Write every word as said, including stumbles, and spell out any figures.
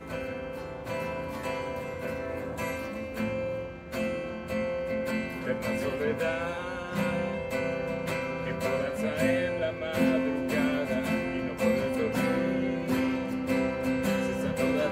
Eterna soledad que colapsa en la madrugada y no puedes dormir. Cesa toda